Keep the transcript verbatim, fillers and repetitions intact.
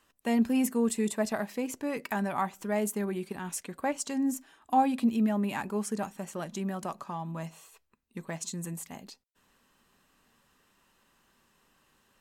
then please go to Twitter or Facebook, and there are threads there where you can ask your questions, or you can email me at ghostly dot thistle at gmail dot com with your questions instead.